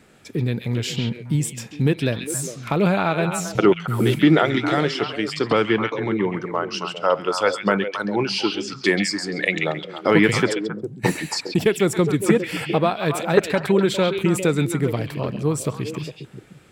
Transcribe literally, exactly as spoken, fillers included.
in den englischen East Midlands. Hallo, Herr Ahrens. Hallo, und ich bin anglikanischer Priester, weil wir eine Kommuniongemeinschaft haben. Das heißt, meine kanonische Residenz ist in England. Aber okay. jetzt wird es kompliziert. Jetzt wird es kompliziert, aber als altkatholischer Priester sind Sie geweiht worden. So ist doch richtig.